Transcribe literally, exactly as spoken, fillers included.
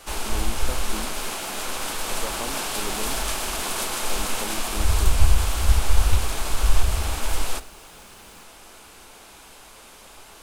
Melissa Cruz, Abraham Solomon, and Tommy Kingston.